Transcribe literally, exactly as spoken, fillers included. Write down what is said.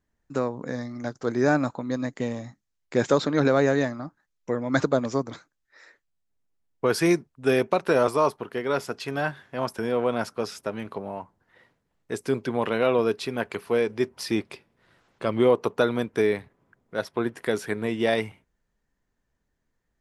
do- en la actualidad nos conviene que, que a Estados Unidos le vaya bien, ¿no? Por el momento para nosotros. Pues sí, de parte de las dos, porque gracias a China hemos tenido buenas cosas también, como este último regalo de China que fue DeepSeek. Cambió totalmente las políticas en A I.